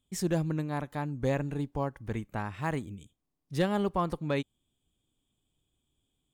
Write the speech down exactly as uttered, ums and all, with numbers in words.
sudah mendengarkan Bern Report berita hari ini. Jangan lupa untuk membaik